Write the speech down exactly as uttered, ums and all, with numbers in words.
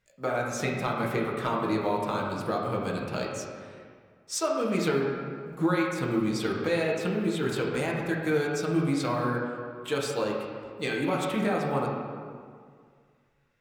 But at the same time, my favorite comedy of all time is Robin Hood Men in Tights. Some movies are great, some movies are bad, some movies are so bad that they're good, some movies are just like, you know, you watch two thousand one